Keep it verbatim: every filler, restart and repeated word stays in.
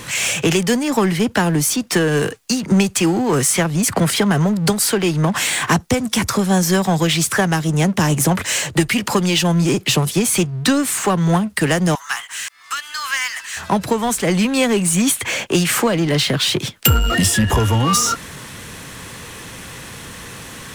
Et les données relevées par le site euh, iMétéo Service confirment un manque d'ensoleillement. À peine quatre-vingts heures enregistrées à Marignane, par exemple. Depuis le premier janvier, janvier, c'est deux fois moins que la normale. Bonne nouvelle! En Provence, la lumière existe et il faut aller la chercher. Ici Provence.